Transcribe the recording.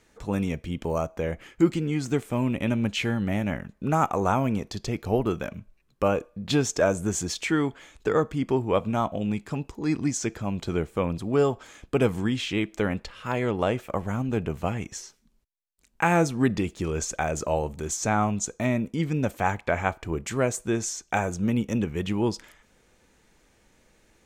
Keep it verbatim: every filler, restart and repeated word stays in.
plenty of people out there who can use their phone in a mature manner, not allowing it to take hold of them. But just as this is true, there are people who have not only completely succumbed to their phone's will, but have reshaped their entire life around their device. As ridiculous as all of this sounds, and even the fact I have to address this as many individuals